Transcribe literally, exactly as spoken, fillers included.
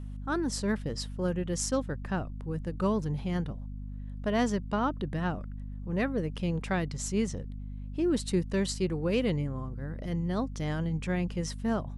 On the surface floated a silver cup with a golden handle, but as it bobbed about, whenever the king tried to seize it, he was too thirsty to wait any longer and knelt down and drank his fill.